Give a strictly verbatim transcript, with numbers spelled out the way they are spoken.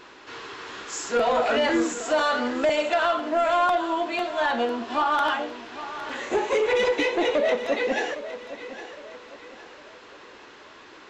So this sun make a ruby lemon pie.